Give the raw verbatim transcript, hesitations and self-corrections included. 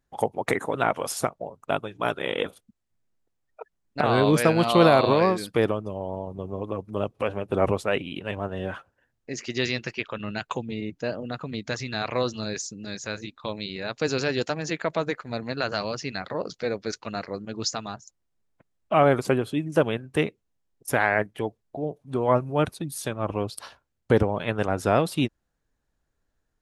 Como que con arroz, Zamunda, no hay manera. A mí me No, gusta pero mucho el no, arroz, es, pero no, no, no, no, no le puedes meter arroz ahí, no hay manera. es que yo siento que con una comidita, una comidita sin arroz no es, no es así comida. Pues, o sea, yo también soy capaz de comerme las habas sin arroz, pero pues con arroz me gusta más. A ver, o sea, yo soy literalmente, o sea, yo, co- yo almuerzo y ceno arroz, pero en el asado sí